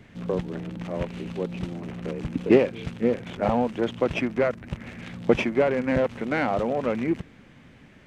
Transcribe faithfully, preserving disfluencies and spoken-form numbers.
program, policy, what you want to say. Yes, yes. I want just what you've got, what you've got in there up to now. I don't want a new